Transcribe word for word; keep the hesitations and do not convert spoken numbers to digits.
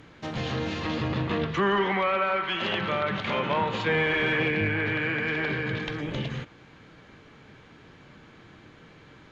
Pour moi la vie va commencer.